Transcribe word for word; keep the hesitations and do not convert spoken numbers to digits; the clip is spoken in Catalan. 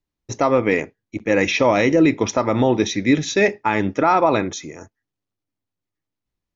Estava bé, i per això a ella li costava molt decidir-se a entrar a València.